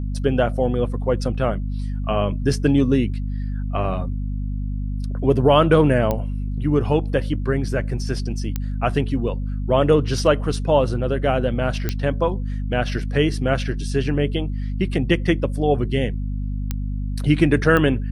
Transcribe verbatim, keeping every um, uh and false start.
It's been that formula for quite some time. Um, this is the new league. Uh, with Rondo now, you would hope that he brings that consistency. I think he will. Rondo, just like Chris Paul, is another guy that masters tempo, masters pace, masters decision-making. He can dictate the flow of a game. He can determine